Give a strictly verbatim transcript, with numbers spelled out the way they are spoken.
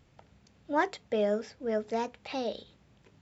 What bills will that pay?